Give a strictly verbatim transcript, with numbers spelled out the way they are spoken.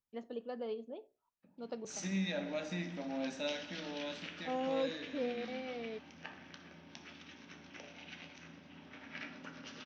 ¿Y las películas de Disney? ¿No te gustan? Sí, algo así, como esa que hubo hace un tiempo Ok. de...